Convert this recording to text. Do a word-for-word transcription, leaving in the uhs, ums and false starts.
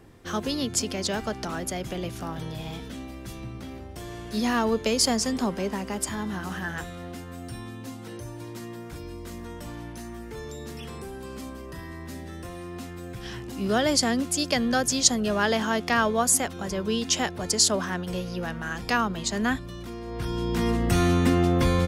後邊亦設計咗一個袋仔俾你放嘢。以下會俾上身圖俾大家參考下。如果你想知更多資訊嘅話，你可以加我 WhatsApp 或者 WeChat 或者掃下面嘅二維碼加我微信啦。